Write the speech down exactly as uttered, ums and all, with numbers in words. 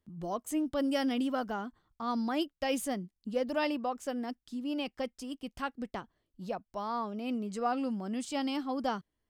Boxing ಪಂದ್ಯ ನಡೀವಾಗ ಆ mic Tyson ಎದುರಾಳಿ ಬಾಕ್ಸರ್‌ನ ಕಿವಿನೇ ಕಚ್ಚಿ ಕಿತ್ಹಾಕ್ಬಿಟ್ಟ, ಯಪ್ಪಾ ಅವ್ನೇನ್ ನಿಜ್ವಾಗ್ಲೂ ಮನುಷ್ಯನೇ ಹೌದಾ?!